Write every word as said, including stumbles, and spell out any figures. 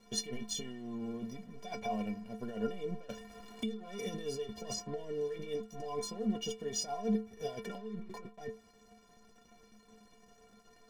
Just give it to the, that paladin. I forgot her name, but either way, it is a plus one radiant longsword, which is pretty solid. Uh, it can only be equipped by